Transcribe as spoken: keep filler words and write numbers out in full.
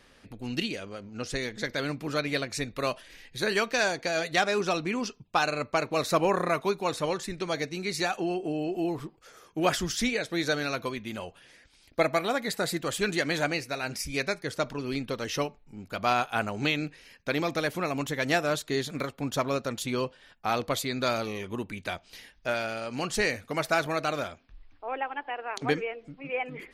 hipocondria, no sé exactament on posaria l'accent, però és allò que, que ja veus el virus per, per qualsevol racó i qualsevol símptoma que tinguis ja ho, ho, ho, ho associes precisament a la covid dinou. Per parlar d'aquestes situacions i, a més a més, de l'ansietat que està produint tot això, que va en augment, tenim al telèfon a la Montse Cañadas, que és responsable d'atenció al pacient del grup I T A. Uh, Montse, com estàs? Bona tarda. Hola, bona tarda. Molt ben, bien, muy bien.